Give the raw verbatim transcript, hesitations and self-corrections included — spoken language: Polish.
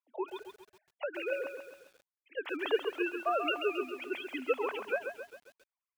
Ja to myślę, że to jest ważne, żeby przede wszystkim zachować.